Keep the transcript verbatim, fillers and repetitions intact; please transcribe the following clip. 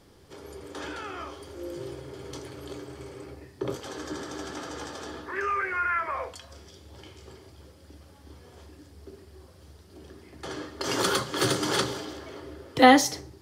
Reloading on ammo! Best